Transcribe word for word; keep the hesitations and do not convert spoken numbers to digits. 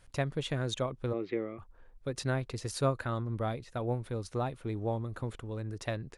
Temperature has dropped below zero, but tonight it is so calm and bright that one feels delightfully warm and comfortable in the tent.